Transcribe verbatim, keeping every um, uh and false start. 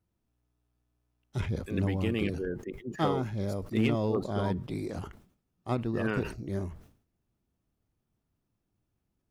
I have in the no beginning idea. of the, the intro. I have the no intro idea. I do. Yeah. I could, yeah.